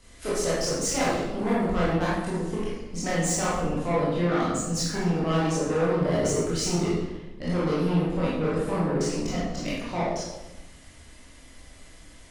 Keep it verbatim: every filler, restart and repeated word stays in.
Footsteps of the scout, he ran the party back through the thicket, his men scalping the fallen Hurons and screening the bodies of their own dead as they proceeded, until they gained a point where the former was content to make a halt.